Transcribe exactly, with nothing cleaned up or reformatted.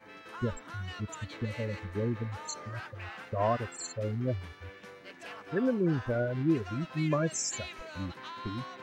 Yeah, which is together like a raven god of stone. In the meantime, you have eaten my supper, you thief.